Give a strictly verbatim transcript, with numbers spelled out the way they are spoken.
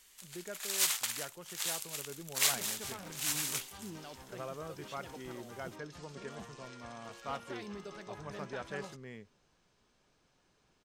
μπήκατε διακόσια άτομα, ρε παιδί μου, online, έτσι. Καταλαβαίνω ότι υπάρχει μεγάλη θέληση, είπαμε και εμείς με τον Στάθη, αφού ήμασταν διαθέσιμοι.